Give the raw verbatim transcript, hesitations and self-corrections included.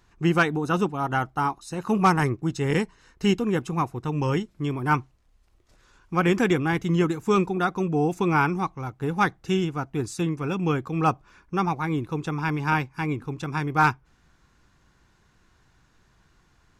Vì vậy, Bộ Giáo dục và Đào tạo sẽ không ban hành quy chế thi tốt nghiệp trung học phổ thông mới như mọi năm. Và đến thời điểm này thì nhiều địa phương cũng đã công bố phương án hoặc là kế hoạch thi và tuyển sinh vào lớp mười công lập năm học hai nghìn không trăm hai mươi hai hai nghìn không trăm hai mươi ba.